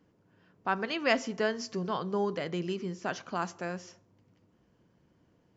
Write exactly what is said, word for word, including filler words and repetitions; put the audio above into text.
but many residents do not know that they live in such clusters